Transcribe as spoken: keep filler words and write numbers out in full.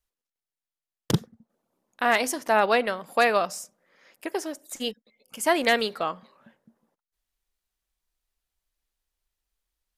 Ah, eso estaba bueno. Juegos. Creo que eso sí. Que sea dinámico.